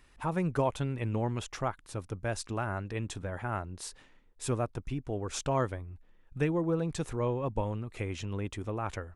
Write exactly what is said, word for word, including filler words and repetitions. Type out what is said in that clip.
Having gotten enormous tracts of the best land into their hands, so that the people were starving, they were willing to throw a bone occasionally to the latter.